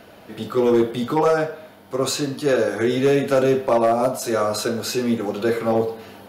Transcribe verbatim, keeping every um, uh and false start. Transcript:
Piccolovi: Piccole, prosím tě, hlídej tady palác, já se musím jít oddechnout.